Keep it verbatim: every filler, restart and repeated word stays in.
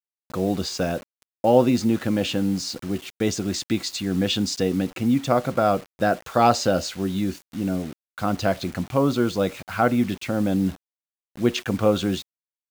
goal to set, all these new commissions, which basically speaks to your mission statement. Can you talk about that process where you, you know, contacting composers? Like, how do you determine which composers